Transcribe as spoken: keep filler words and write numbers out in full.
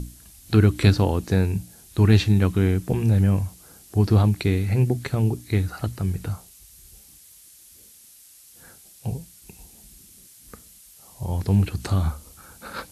노력해서 얻은 노래 실력을 뽐내며 모두 함께 행복하게 살았답니다. 어, 어 너무 좋다.